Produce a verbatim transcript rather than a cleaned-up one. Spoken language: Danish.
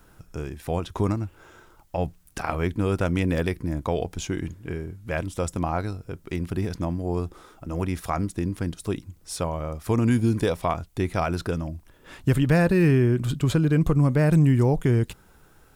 øh, i forhold til kunderne. Og der er jo ikke noget, der er mere nærliggende at gå over og besøge øh, verdens største marked øh, inden for det her sådan område, og nogle af de fremmeste inden for industrien. Så øh, få noget ny viden derfra, det kan aldrig skade nogen. Ja, fordi hvad er det, du, du er selv lidt inde på det nu her, hvad er det New York øh,